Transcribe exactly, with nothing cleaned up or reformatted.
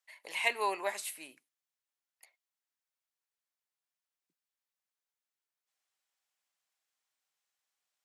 الحلو والوحش فيه.